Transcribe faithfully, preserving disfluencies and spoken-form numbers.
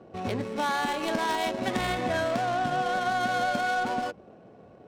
in the firelight, Fernando.